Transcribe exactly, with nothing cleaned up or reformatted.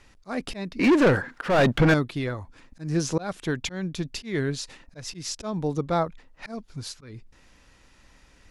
"I can't either!" cried Pinocchio, and his laughter turned to tears as he stumbled about helplessly.